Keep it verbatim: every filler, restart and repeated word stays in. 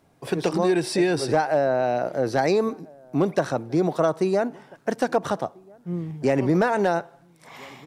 في التقدير السياسي زعيم منتخب ديمقراطيا ارتكب خطأ. يعني بمعنى